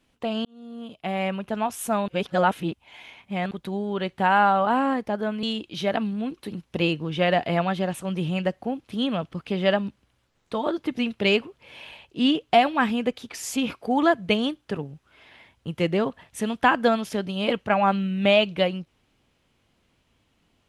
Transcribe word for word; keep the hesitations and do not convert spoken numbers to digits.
tem é, muita noção do que ela fez, é, na cultura e tal. Ah, tá dando e gera muito emprego, gera é uma geração de renda contínua, porque gera todo tipo de emprego e é uma renda que circula dentro, entendeu? Você não tá dando o seu dinheiro para uma mega